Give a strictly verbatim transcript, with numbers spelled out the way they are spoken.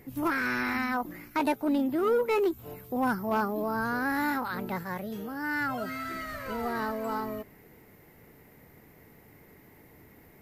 Wow, ada kuning juga nih. Wah, wow, wow, ada harimau. Wow, wow.